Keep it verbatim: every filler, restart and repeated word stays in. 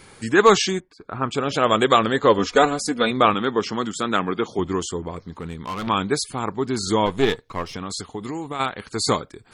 دیده باشید. همچنان شنونده برنامه کاوشگر هستید و این برنامه با شما دوستان در مورد خودرو صحبت میکنیم. آقای مهندس فربد زاوه، کارشناس خودرو و اقتصاد.